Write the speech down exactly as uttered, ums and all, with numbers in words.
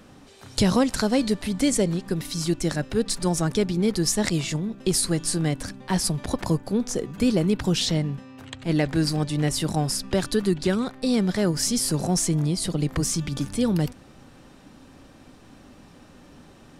Carole travaille depuis des années comme physiothérapeute dans un cabinet de sa région et souhaite se mettre à son propre compte dès l'année prochaine. Elle a besoin d'une assurance perte de gain et aimerait aussi se renseigner sur les possibilités en matière